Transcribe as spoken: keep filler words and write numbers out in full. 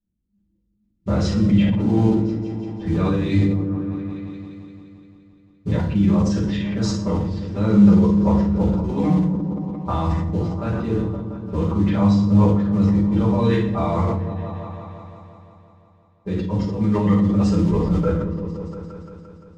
Na SMBčku přidali nějaký dvacet šest procent nebo dvacet procent a v podstatě velkou část toho jsme zlikvidovali a teď od toho bylo sedm procent.